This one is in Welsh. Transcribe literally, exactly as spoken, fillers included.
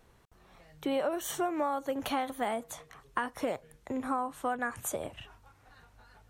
Dwi wrth fy modd yn cerdded ac yn hoff o natur.